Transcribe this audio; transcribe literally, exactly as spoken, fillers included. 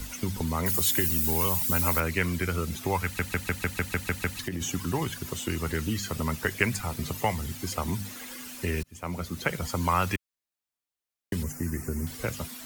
knu på mange forskellige måder. Man har været igennem det, der hedder den store forskellige psykologiske forsøg, hvor det viser, at når man gentager den, så får man ikke det samme, de samme resultater, så meget det måske i virkeligheden ikke passer.